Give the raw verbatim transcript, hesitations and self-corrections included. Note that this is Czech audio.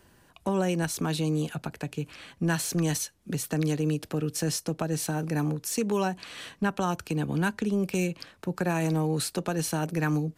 olej na smažení a pak taky na směs byste měli mít po ruce sto padesát gramů cibule na plátky nebo na klínky, pokrájenou sto padesát gramů